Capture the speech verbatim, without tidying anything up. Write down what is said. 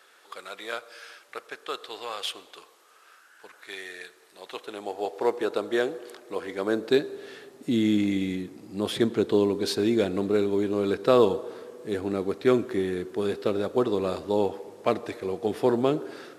Canarias respecto a estos dos asuntos, porque nosotros tenemos voz propia también, lógicamente, y no siempre todo lo que se diga en nombre del Gobierno del Estado es una cuestión que puede estar de acuerdo las dos partes que lo conforman,